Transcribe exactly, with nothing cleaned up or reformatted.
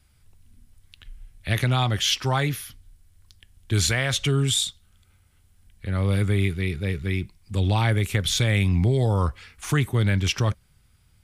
economic strife, disasters. You know, the the the the the, the lie they kept saying, more frequent and destructive